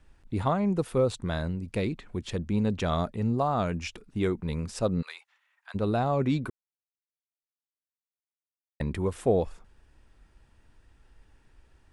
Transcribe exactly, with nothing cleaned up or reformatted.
Behind the first man the gate, which had been ajar, enlarged the opening suddenly, and allowed egress into a fourth.